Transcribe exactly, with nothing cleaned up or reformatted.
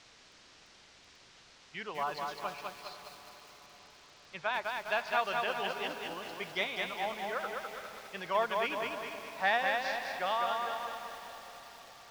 Utilize his questions. In fact, that's how the devil's influence began on the earth. In the Garden of Eden, has God